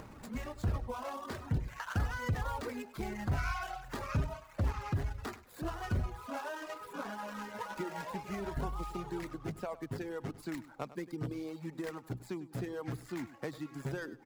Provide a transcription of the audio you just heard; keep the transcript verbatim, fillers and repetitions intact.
mutual. I know we can fly, fly, fly. Girl, you too beautiful for some dude to be talking terrible to. I'm thinking me and you dinner for two, tiramisu as your dessert.